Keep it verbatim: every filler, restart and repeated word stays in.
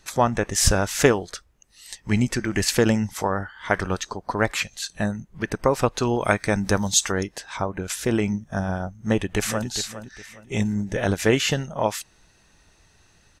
one that is uh, filled. We need to do this filling for hydrological corrections, and with the profile tool I can demonstrate how the filling uh, made a difference in the elevation of